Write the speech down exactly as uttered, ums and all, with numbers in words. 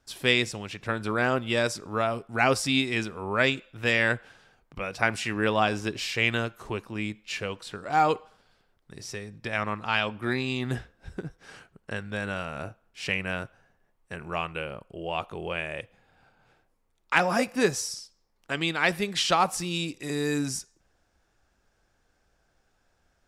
face, and when she turns around, yes, Rou- Rousey is right there. But by the time she realizes it, Shayna quickly chokes her out. They say down on aisle green, and then uh, Shayna and Ronda walk away. I like this. I mean, I think Shotzi is